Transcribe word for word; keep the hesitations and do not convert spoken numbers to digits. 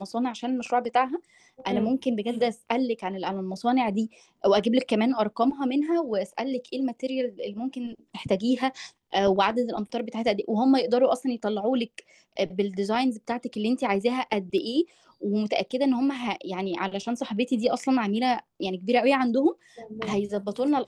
المصانع عشان المشروع بتاعها، انا مم. ممكن بجد اسالك عن عن المصانع دي، او اجيب لك كمان ارقامها منها، واسالك ايه الماتيريال اللي ممكن تحتاجيها، آه، وعدد الامتار بتاعتها قد ايه، وهم يقدروا اصلا يطلعوا لك بالديزاينز بتاعتك اللي انت عايزاها قد ايه. ومتاكده ان هم ه... يعني علشان صاحبتي دي اصلا عميله يعني كبيره قوي عندهم، هيظبطوا لنا